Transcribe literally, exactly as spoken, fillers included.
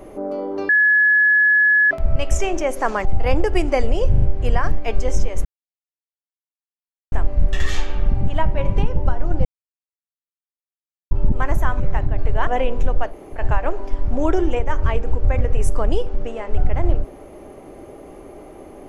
Next ఏం చేస్తామంటే రెండు బిందెల్ని ఇలా అడ్జస్ట్ చేస్తాం. ఇలా పెడితే బరువు మన సాంబి తగ్గట్టుగా ఎవరి ఇంట్లో పద్ధతి ప్రకారం మూడు లేదా ఐదు కుప్పెళ్ళు తీసుకొని బియ్యాన్ని ఇక్కడ నింపు.